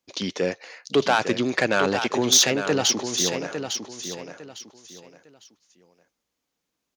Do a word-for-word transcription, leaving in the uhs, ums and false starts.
Chite, dotate di un canale che consente la suzione.